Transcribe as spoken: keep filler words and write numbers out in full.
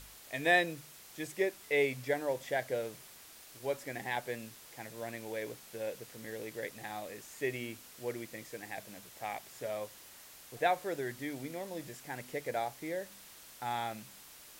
And then just get a general check of what's going to happen, kind of running away with the, the Premier League right now is City. What do we think is going to happen at the top? So without further ado, we normally just kind of kick it off here. Um,